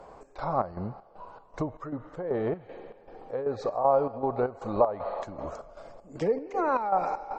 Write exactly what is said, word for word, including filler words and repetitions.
time to prepare as I would have liked to.